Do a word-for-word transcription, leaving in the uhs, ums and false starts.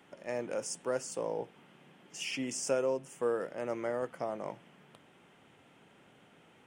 and espresso, she settled for an Americano.